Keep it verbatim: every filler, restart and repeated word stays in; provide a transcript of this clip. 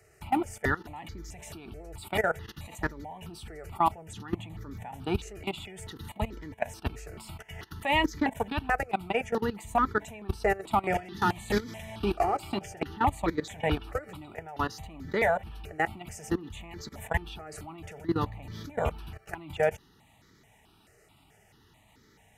Hemisphere, the nineteen sixty-eight World's Fair, has had a long history of problems ranging from foundation issues to flea infestations. Fans can't forget having a Major League Soccer team in San Antonio anytime soon. The Austin City Council yesterday approved a new M L S team there, and that nixes any chance of a franchise wanting to relocate here. County Judge